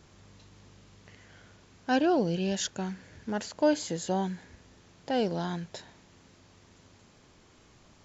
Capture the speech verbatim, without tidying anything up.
орел и решка морской сезон таиланд